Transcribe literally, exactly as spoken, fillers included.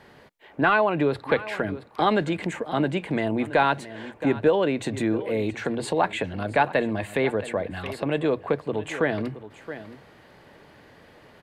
Now I want to do a quick trim. On the, on the D command, we've got the ability to do a trim to selection, and I've got that in my favorites right now. So I'm going to do a quick little trim.